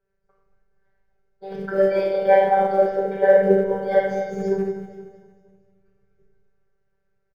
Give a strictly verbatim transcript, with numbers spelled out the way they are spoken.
Il connaît également d'autres clubs de Mondial Sisu.